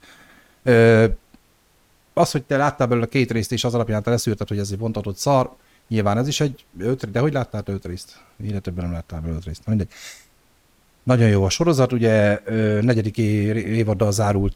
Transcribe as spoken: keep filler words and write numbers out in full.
Ö, az, hogy te láttál belőle két részt, és az alapján te leszűrted, hogy ez egy vontatott szar, nyilván ez is egy öt, de hogy láttál öt részt? Életedben nem láttál belőle öt részt, mindegy. Nagyon jó a sorozat, ugye negyedik évaddal zárult